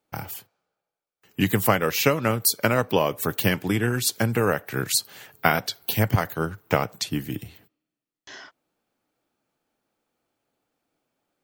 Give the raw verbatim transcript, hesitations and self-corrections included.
You can find our show notes and our blog for camp leaders and directors at camp hacker dot t v.